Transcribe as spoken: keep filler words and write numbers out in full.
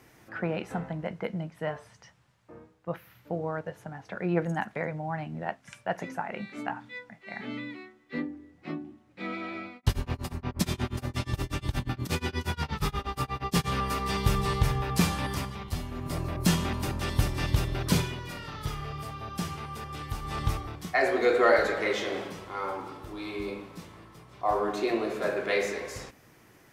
create something that didn't exist before the semester, or even that very morning. That's, that's exciting stuff right there. As we go through our education, um, we are routinely fed the basics.